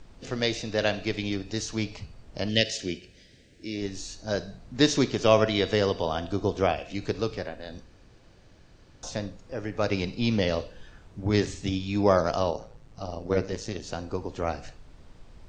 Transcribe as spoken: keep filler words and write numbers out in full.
information that I'm giving you this week and next week is, uh, this week is already available on Google Drive. You could look at it and send everybody an email with the U R L uh, where this is on Google Drive.